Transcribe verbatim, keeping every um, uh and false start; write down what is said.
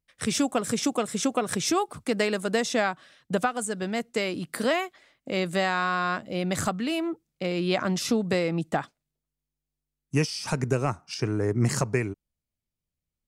חישוק על חישוק על חישוק על חישוק, כדי לוודא שהדבר הזה באמת יקרה, והמחבלים יענשו במיטה. יש הגדרה של מחבל.